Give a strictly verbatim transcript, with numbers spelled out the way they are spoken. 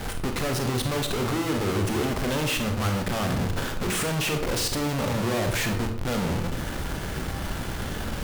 because it is most agreeable with the inclination of mankind that friendship, esteem, and love should be permanent.